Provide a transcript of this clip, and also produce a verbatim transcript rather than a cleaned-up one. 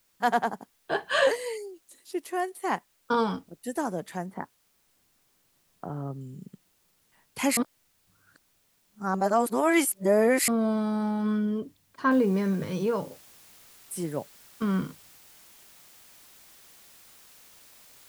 是川菜，嗯，我知道的川菜。嗯，它是啊，买到 stories 的是嗯，它里面没有。鸡肉。嗯，